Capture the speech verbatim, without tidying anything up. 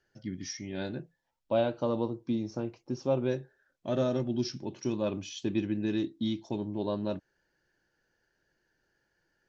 gibi düşün yani. Bayağı kalabalık bir insan kitlesi var ve ara ara buluşup oturuyorlarmış. İşte birbirleri iyi konumda olanlar